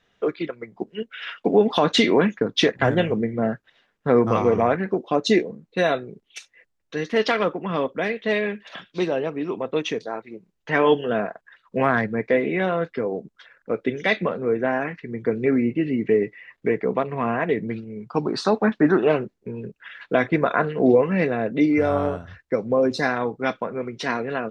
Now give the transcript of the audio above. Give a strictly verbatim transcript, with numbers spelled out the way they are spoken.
đôi khi là mình cũng cũng cũng khó chịu ấy, kiểu chuyện cá nhân của mình mà ừ, mọi người nói Ờ. thế cũng khó chịu. Thế là thế, thế chắc là cũng hợp đấy. Thế bây giờ nhá, ví dụ mà tôi chuyển vào thì theo ông là ngoài mấy cái ờ, kiểu ờ, tính cách mọi người ra ấy, thì mình cần lưu ý cái gì về về kiểu văn hóa để mình không bị sốc ấy, ví dụ như là ừ, là khi mà ăn uống hay là đi ờ, À. kiểu mời chào gặp mọi người mình chào như nào